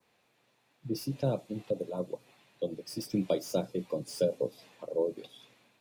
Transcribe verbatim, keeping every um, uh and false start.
Visita a Punta del Agua, donde existe un paisaje con cerros, arroyos.